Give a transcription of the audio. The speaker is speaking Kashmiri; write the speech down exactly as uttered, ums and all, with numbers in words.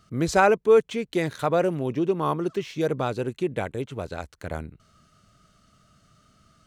مثال پٲٹھۍ چھِ کینٛہہ خبر موٗجوٗدٕ معاملہٕ تہٕ شیयर بازرٕکہِ ڈیٹاہٕچ وضاحت کران۔